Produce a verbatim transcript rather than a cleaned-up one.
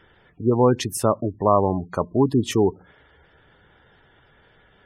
Djevojčica u plavom kaputiću